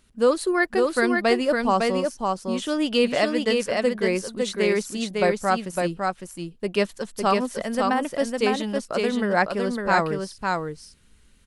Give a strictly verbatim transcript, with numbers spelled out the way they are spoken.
Those who were confirmed, who were by, the confirmed by the apostles usually gave usually evidence, gave of, the grace of the grace which they received, which they by, received prophecy, by prophecy, the gift of tongues, the gift of and, tongues the manifestation and the manifestation of other miraculous, of other miraculous powers. powers.